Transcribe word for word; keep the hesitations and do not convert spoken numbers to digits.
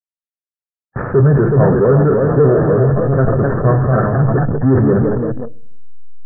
Chemin de Sorbonne, zéro un, quatre cent quarante, Durian.